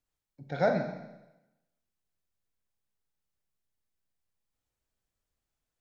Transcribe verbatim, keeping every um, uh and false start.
انت غبي.